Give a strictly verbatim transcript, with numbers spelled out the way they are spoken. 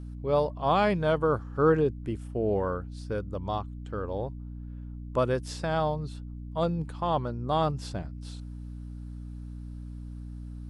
"Well, I never heard it before," said the Mock Turtle, "but it sounds uncommon nonsense."